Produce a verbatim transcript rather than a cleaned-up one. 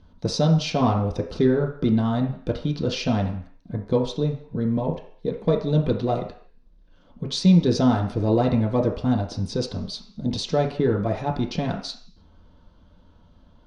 The sun shone with a clear, benign, but heatless shining, a ghostly, remote, yet quite limpid light, which seemed designed for the lighting of other planets and systems, and to strike here by happy chance.